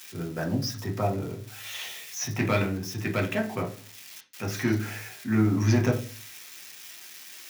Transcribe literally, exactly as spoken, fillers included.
Heu, bah, non, c'était pas le c'était pas le c'était pas le cas, quoi. Parce que le vous êtes à